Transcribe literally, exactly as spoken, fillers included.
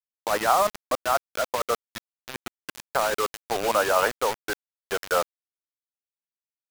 ein paar Jahren und dann hat es einfach das die Sicherheit und die Corona-Jahre hinter uns sind, wir wieder